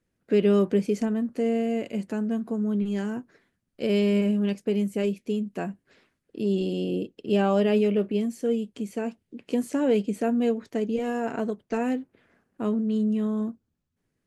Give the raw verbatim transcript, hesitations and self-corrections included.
pero precisamente estando en comunidad es una experiencia distinta. Y, y ahora yo lo pienso y quizás, quién sabe, quizás me gustaría adoptar a un niño